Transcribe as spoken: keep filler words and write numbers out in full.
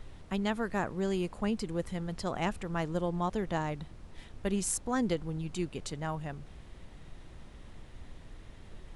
I never got really acquainted with him until after my little mother died, but he's splendid when you do get to know him.